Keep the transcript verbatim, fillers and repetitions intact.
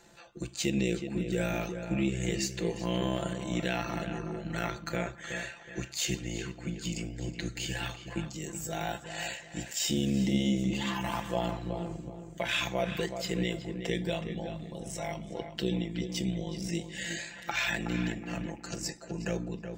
ukeneye kujya kuri restaurant iri ahantu runaka, ukeneye kugira imodoka ihakugeza. Ikindi hari abantu baba badakeneye gutega za moto n'ibiki muzi ahanini impanuka zikunda